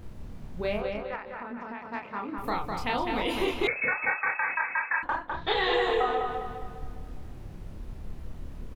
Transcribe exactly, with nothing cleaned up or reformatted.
Where did that contact come from? from? Tell, Tell me. me.